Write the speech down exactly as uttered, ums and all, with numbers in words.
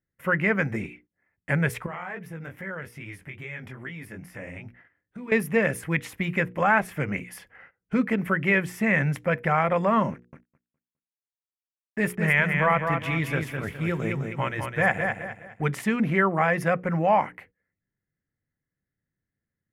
forgiven thee. And the scribes and the Pharisees began to reason, saying, Who is this which speaketh blasphemies? Who can forgive sins but God alone? This, this man, man brought, brought to Jesus, Jesus for healing, healing on his, on his bed, bed would soon here rise up and walk.